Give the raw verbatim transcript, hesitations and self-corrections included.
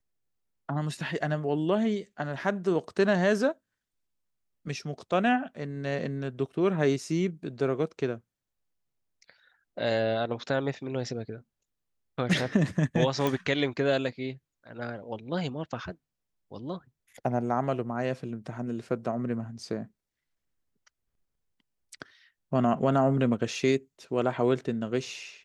أنا مستحيل أنا والله أنا لحد وقتنا هذا مش مقتنع إن إن الدكتور هيسيب الدرجات كده. آه انا مقتنع مية في المية انه هيسيبها كده. هو مش عارف، هو اصلا هو بيتكلم كده قال لك ايه، انا والله ما ارفع حد، والله. أنا اللي عمله معايا في الامتحان اللي فات ده عمري ما هنساه. وأنا وأنا عمري ما غشيت ولا حاولت إن أغش.